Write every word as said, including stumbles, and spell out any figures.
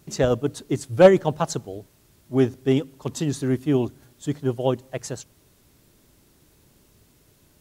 detail, but it's very compatible with being continuously refueled, so you can avoid excess.